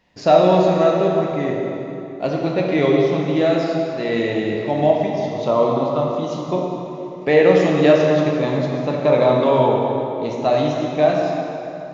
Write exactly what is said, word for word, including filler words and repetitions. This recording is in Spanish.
Pesado hace rato porque haz de cuenta que hoy son días de home office, o sea, hoy no es tan físico, pero son días en los que tenemos que estar cargando estadísticas